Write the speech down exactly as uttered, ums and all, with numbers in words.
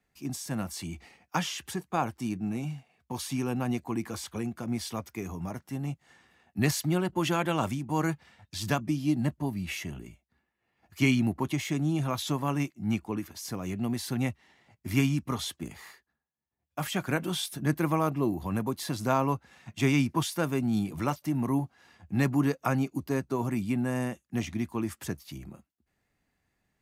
inscenací. Až před pár týdny, posílena několika sklenkami sladkého martiny, nesměle požádala výbor, zda by ji nepovýšili. K jejímu potěšení hlasovali, nikoliv zcela jednomyslně, v její prospěch. Avšak radost netrvala dlouho, neboť se zdálo, že její postavení v Latimru nebude ani u této hry jiné, než kdykoliv předtím.